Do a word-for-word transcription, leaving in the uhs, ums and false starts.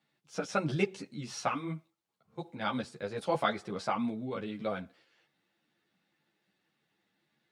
så sådan lidt i samme hug nærmest. Altså jeg tror faktisk, det var samme uge, og det er ikke løgn.